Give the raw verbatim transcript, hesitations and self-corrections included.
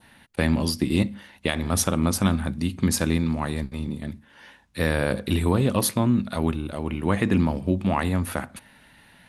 فاهم قصدي ايه؟ يعني مثلا مثلا هديك مثالين معينين يعني. آه الهواية اصلا او ال او الواحد الموهوب معين